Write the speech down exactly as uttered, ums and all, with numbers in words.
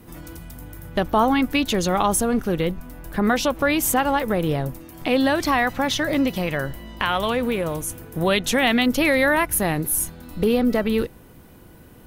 The following features are also included: commercial-free satellite radio, a low tire pressure indicator, alloy wheels, wood trim interior accents, B M W